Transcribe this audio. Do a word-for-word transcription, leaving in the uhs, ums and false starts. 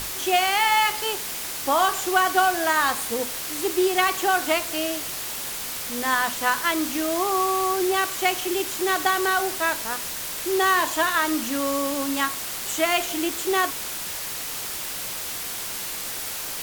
Ciechy poszła do lasu zbierać orzechy. Nasza Andziunia, prześliczna dama uchacha. Nasza Andziunia, prześliczna